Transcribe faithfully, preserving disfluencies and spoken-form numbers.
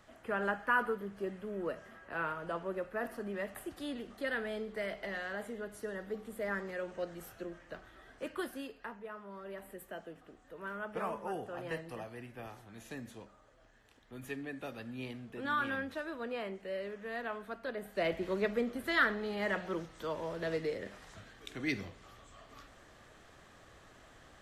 che ho allattato tutti e due uh, dopo che ho perso diversi chili, chiaramente uh, la situazione a ventisei anni era un po' distrutta. E così abbiamo riassestato il tutto, ma non abbiamo Però, fatto oh, niente. Però ha detto la verità, nel senso, non si è inventata niente. No, niente. Non c'avevo niente, era un fattore estetico che a ventisei anni era brutto da vedere. Capito?